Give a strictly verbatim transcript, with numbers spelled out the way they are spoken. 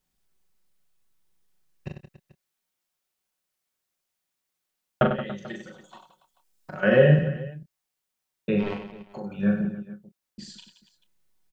A ver, eh, comida con